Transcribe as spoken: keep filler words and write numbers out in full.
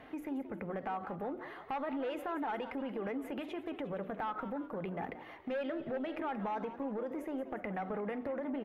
செய்யப்பட்டுள்ளதாகவும் அவர் லேசான அறிகுறியுடன் சிகிச்சை பெற்று வருவதாகவும் கூறினார். மேலும் ஒமைக்ரான் பாதிப்பு உறுதி செய்யப்பட்ட நபருடன் தொடர்பில்